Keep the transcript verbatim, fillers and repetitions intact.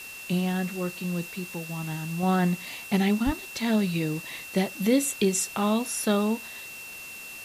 and working with people one-on-one. And I want to tell you that this is also